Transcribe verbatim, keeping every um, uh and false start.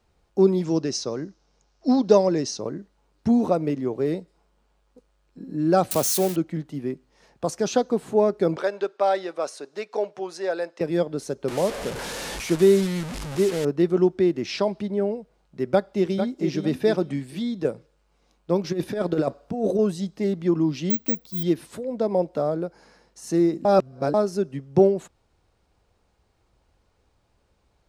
au niveau des sols ou dans les sols pour améliorer la façon de cultiver. Parce qu'à chaque fois qu'un brin de paille va se décomposer à l'intérieur de cette motte, je vais y dé euh, développer des champignons, des bactéries, bactéries, et je vais faire du vide. Donc je vais faire de la porosité biologique qui est fondamentale. C'est la base du bon